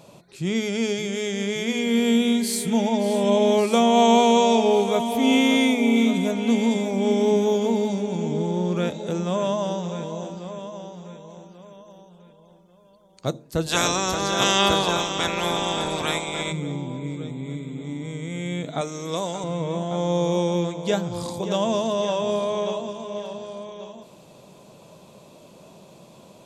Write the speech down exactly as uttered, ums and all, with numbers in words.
כי שמאלו ופיו נור אלוהי قد تجلى من نوره الله یا خدا